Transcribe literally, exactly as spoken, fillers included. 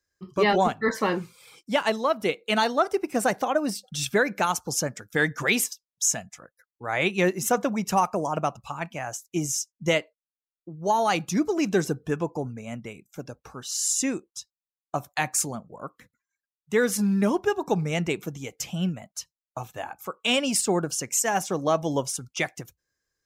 Book yeah, one. The first one. Yeah, I loved it. And I loved it because I thought it was just very gospel centric, very grace centric, right? You know, it's something we talk a lot about the podcast is that while I do believe there's a biblical mandate for the pursuit of excellent work, there's no biblical mandate for the attainment of that, for any sort of success or level of subjective